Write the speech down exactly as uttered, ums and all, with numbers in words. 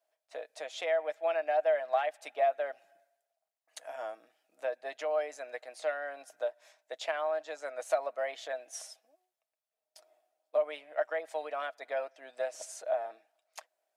to, to share with one another in life together um, the, the joys and the concerns, the, the challenges and the celebrations. Lord, we are grateful we don't have to go through this um,